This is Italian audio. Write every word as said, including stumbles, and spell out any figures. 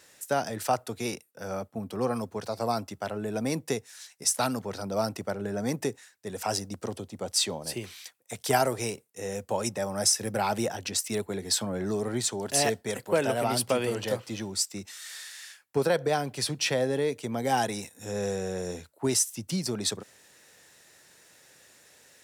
Sta è il fatto che, ehm, appunto loro hanno portato avanti parallelamente e stanno portando avanti parallelamente delle fasi di prototipazione. Sì. È chiaro che, ehm, poi devono essere bravi a gestire quelle che sono le loro risorse Eh, per è quello portare che mi avanti i spaventa. progetti giusti. Potrebbe anche succedere che magari, ehm, questi titoli sopra